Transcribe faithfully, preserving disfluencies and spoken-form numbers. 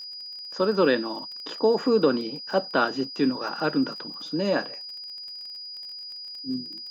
それぞれの気候風土に合った味っていうのがあるんだと思うんですね、あれ。うん